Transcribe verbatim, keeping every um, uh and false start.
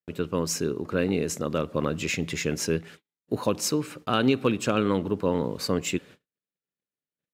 Komitet Pomocy Ukrainie jest nadal ponad dziesięć tysięcy uchodźców, a niepoliczalną grupą są ci,